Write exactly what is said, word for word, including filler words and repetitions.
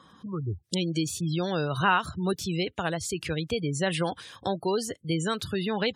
Une décision euh, rare, motivée par la sécurité des agents, en cause des intrusions répétées.